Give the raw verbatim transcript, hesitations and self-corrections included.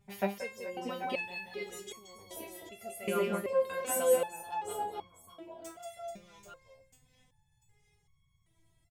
effectively when we get these tools because they all work on a cellular level.